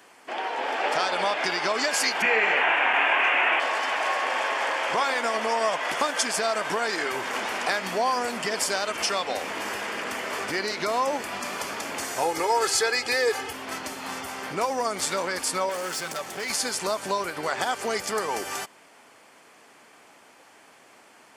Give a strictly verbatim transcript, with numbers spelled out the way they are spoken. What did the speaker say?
Tied him up. Did he go? Yes, he did. Brian O'Nora punches out of Breu, and Warren gets out of trouble. Did he go? O'Nora said he did. No runs, no hits, no errors, and the bases left loaded. We're halfway through.